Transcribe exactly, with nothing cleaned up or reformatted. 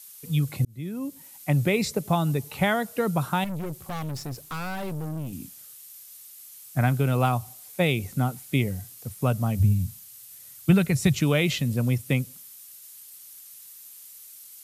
what you can do, and based upon the character behind your promises, I believe. And I'm going to allow faith, not fear, to flood my being. We look at situations and we think,